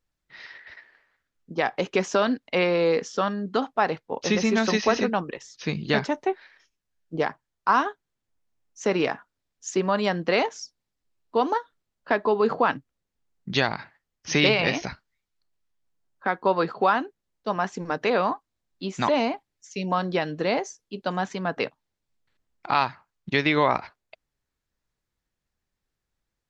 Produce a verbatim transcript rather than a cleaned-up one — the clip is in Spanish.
Ya, es que son, eh, son dos pares, po, es Sí, sí, decir, no, son sí, sí, cuatro sí. nombres. Sí, ya. ¿Cachaste? Ya. A sería Simón y Andrés, coma, Jacobo y Juan. Ya. Sí, B, esa. Jacobo y Juan, Tomás y Mateo. Y No. C, Simón y Andrés y Tomás y Mateo. A. Yo digo A.